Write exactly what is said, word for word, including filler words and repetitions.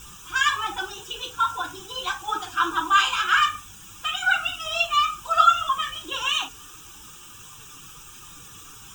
ถ้ามันจะมีชีวิตครอบครัวที่ดีแล้วกูจะทำทำไมนะฮะ